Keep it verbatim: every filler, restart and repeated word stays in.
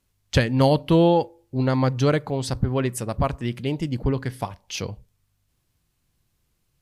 cioè noto una maggiore consapevolezza da parte dei clienti di quello che faccio.